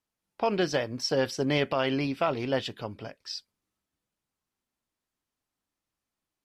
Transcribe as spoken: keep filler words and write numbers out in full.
Ponders End serves the nearby Lee Valley Leisure Complex.